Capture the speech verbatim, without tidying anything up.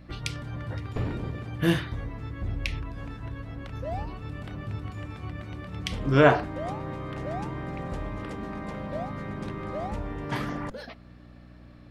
Blech.